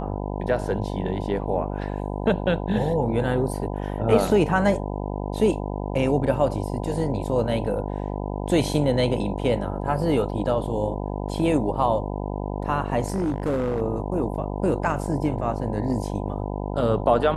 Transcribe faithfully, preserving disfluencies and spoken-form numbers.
比较神奇的一些话。哦，原来如此。哎、欸，所以他那，所以哎、欸，我比较好奇是，就是你说的那个最新的那个影片啊，他是有提到说七月五号，它还是一个会有发会有大事件发生的日期吗？呃，宝江